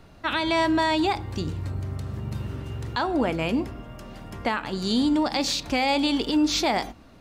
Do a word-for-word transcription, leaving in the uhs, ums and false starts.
على ما يأتي. أولاً، تعيين أشكال الإنشاء.